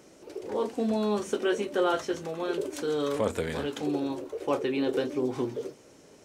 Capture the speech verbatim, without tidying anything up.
Oricum se prezintă la acest moment foarte bine, oricum, foarte bine pentru